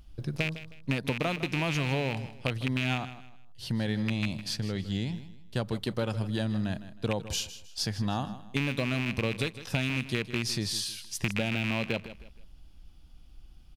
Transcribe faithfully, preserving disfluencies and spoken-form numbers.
Ναι, το brand που ετοιμάζω εγώ θα βγει μια χειμερινή συλλογή και από εκεί πέρα θα βγαίνουν drops συχνά. Είναι το νέο μου project, θα είναι και επίσης στην πένα, ενώ ότι